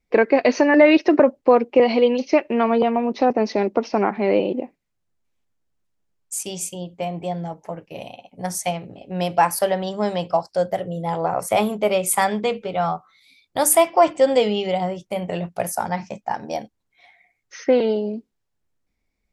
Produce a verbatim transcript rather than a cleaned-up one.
Creo que eso no lo he visto, pero porque desde el inicio no me llama mucho la atención el personaje de ella. Sí, sí, te entiendo, porque, no sé, me, me pasó lo mismo y me costó terminarla. O sea, es interesante, pero, no sé, es cuestión de vibras, viste, entre los personajes también. Sí.